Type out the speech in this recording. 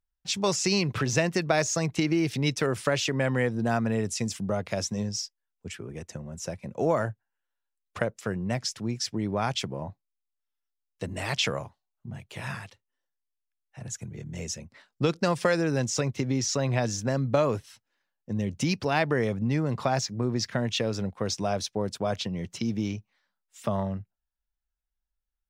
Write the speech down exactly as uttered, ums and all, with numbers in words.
Watchable scene presented by Sling T V. If you need to refresh your memory of the nominated scenes from broadcast news, which we will get to in one second, or prep for next week's rewatchable, The Natural. Oh my God. That is going to be amazing. Look no further than Sling T V. Sling has them both in their deep library of new and classic movies, current shows, and of course, live sports watching your T V, phone,